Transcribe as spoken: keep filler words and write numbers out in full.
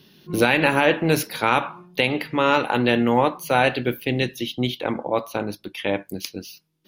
Sein erhaltenes Grabdenkmal an der Nordseite befindet sich nicht am Ort seines Begräbnisses.